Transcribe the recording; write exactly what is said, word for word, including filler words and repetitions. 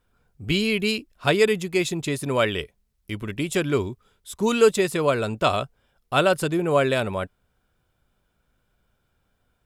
BEd, higher education చేసినవాళ్లే. ఇప్పుడు టీచర్లు స్కూల్లో చేసేవాళ్ళంతా అలా చదివినవాళ్లే అనమాట.